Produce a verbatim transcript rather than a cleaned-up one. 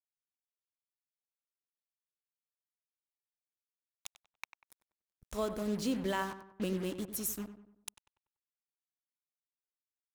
Trodon jibla beng-beng itisu.